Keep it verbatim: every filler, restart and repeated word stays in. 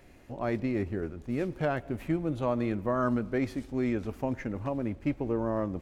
idea here that the impact of humans on the environment basically is a function of how many people there are on the